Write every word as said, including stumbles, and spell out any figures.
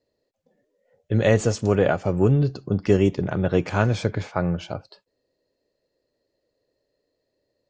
Im Elsass wurde er verwundet und geriet in amerikanische Gefangenschaft.